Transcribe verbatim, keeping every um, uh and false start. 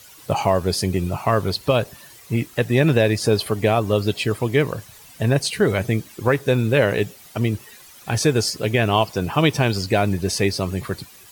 the harvest and getting the harvest. But he, at the end of that, he says, for God loves a cheerful giver. And that's true. I think right then and there, it, I mean, I say this again often, how many times does God need to say something for it to,